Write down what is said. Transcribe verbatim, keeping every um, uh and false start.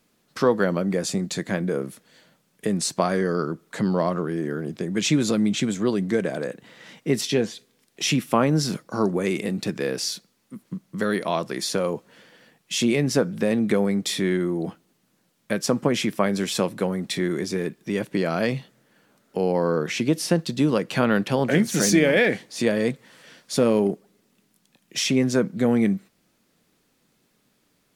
program, I'm guessing, to kind of inspire camaraderie or anything. But she was, I mean, she was really good at it. It's just, she finds her way into this very oddly. So she ends up then going to, at some point she finds herself going to, is it the F B I? Or she gets sent to do like counterintelligence training. I think it's the C I A. C I A. So she ends up going and